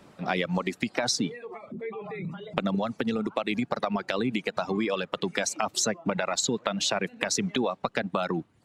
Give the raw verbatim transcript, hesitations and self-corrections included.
ayam modifikasi. Penemuan penyelundupan ini pertama kali diketahui oleh petugas Afsek Bandara Sultan Syarif Qasim kedua Pekanbaru.